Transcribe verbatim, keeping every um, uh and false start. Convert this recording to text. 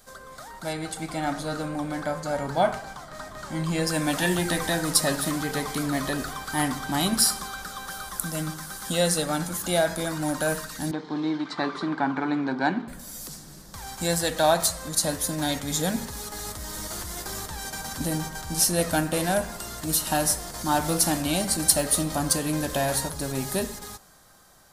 by which we can observe the movement of the robot. And here's a metal detector which helps in detecting metal and mines. Then here's a one hundred fifty R P M motor and a pulley which helps in controlling the gun. Here's a torch which helps in night vision. Then this is a container which has marbles and nails which helps in puncturing the tires of the vehicle.